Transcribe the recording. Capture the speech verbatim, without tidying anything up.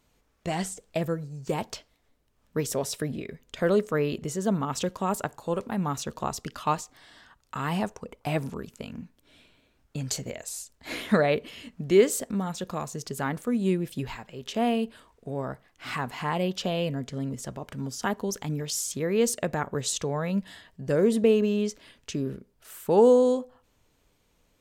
best ever yet resource for you. Totally free. This is a masterclass. I've called it my masterclass because I have put everything into this, right? This masterclass is designed for you if you have H A or have had H A and are dealing with suboptimal cycles and you're serious about restoring those babies to full